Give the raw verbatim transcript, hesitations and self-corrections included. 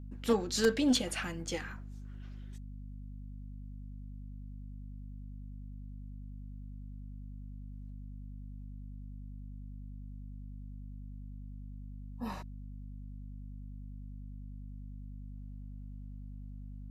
组织并且参加。